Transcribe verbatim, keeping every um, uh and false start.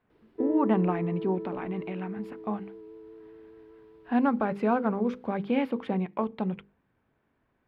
uudenlainen juutalainen elämänsä on. Hän on paitsi alkanut uskoa Jeesukseen ja ottanut